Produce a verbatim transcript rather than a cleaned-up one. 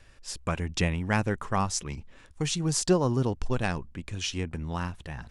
sputtered Jenny rather crossly, for she was still a little put out because she had been laughed at.